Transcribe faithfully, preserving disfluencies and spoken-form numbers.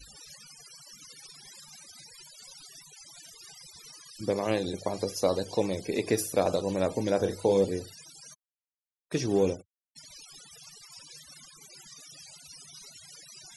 Beh, ma non è quanta strada, è come e che strada, come la, come la percorri. Che ci vuole?